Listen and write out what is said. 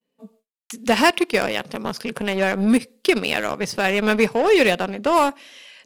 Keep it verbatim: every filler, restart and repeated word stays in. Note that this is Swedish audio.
Det här tycker jag egentligen man skulle kunna göra mycket mer av i Sverige. Men vi har ju redan idag